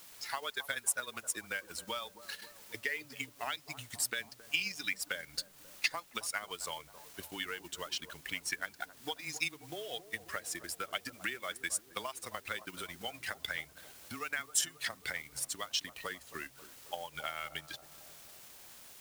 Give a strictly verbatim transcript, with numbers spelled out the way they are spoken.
tower defense elements in there as well. A game that you, I think you could spend, easily spend, countless hours on before you're able to actually complete it. And what is even more impressive is that I didn't realise this. The last time I played, there was only one campaign. There are now two campaigns to actually play through on um, Industry.